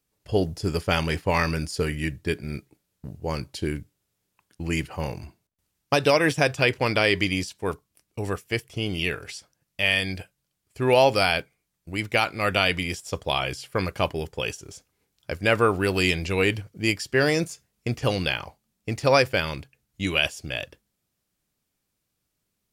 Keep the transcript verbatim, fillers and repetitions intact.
pulled to the family farm, and so you didn't want to leave home. My daughter's had type one diabetes for over fifteen years. And through all that, we've gotten our diabetes supplies from a couple of places. I've never really enjoyed the experience until now, until I found U S Med.